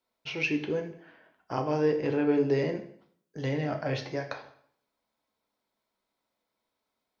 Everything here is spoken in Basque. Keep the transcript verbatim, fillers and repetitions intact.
jaso zituen abade errebeldeen lehen abestiak.